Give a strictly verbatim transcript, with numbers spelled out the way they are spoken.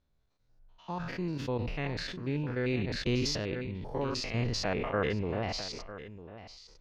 Hawkins volcanics ring radius A site in Horse and site are in west.